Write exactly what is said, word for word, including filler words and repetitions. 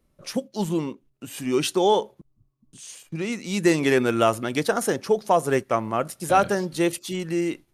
çok uzun sürüyor. İşte o süreyi iyi dengelemeleri lazım. Yani geçen sene çok fazla reklam vardı ki zaten Evet. Jeff Keighley